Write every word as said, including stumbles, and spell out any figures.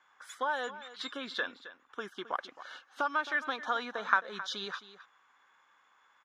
Sled-education. Please keep watching. Some mushers might tell you they have a G